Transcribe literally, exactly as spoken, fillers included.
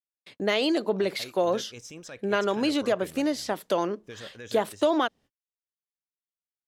να είναι κομπλεξικός, να νομίζει ότι απευθύνεσαι σε αυτόν και αυτόματα